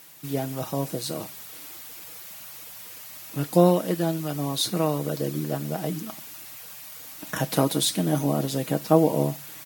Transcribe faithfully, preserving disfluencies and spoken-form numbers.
میگن و حافظا و قائدا و ناصرا و دلیلا و عینا حتی تسکنه و ارزک طوعا